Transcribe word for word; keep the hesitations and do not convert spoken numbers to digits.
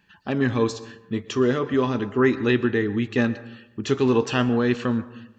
I'm your host, Nick Torrey. I hope you all had a great Labor Day weekend. We took a little time away from